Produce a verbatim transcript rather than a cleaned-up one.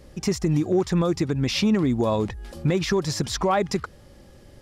latest in the automotive and machinery world, make sure to subscribe to